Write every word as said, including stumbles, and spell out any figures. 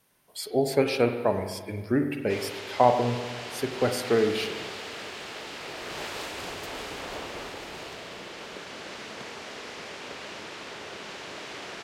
Also show promise in root-based carbon sequestration.